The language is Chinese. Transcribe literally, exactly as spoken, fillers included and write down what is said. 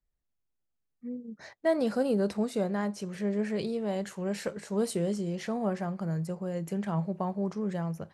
嗯，那你和你的同学那岂不是就是因为除了生除了学习，生活上可能就会经常互帮互助这样子。